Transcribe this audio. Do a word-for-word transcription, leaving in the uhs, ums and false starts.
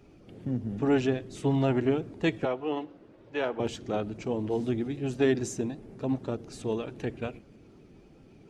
hı hı. proje sunulabiliyor. Tekrar bunun diğer başlıklarda çoğunda olduğu gibi yüzde ellisini kamu katkısı olarak tekrar